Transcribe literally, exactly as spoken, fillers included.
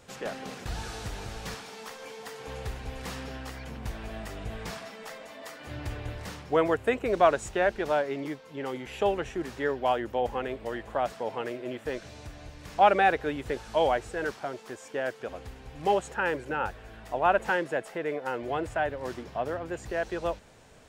Definitely. When we're thinking about a scapula and you, you know, you shoulder shoot a deer while you're bow hunting or you're crossbow hunting and you think, automatically you think, oh, I center punched his scapula. Most times not. A lot of times that's hitting on one side or the other of the scapula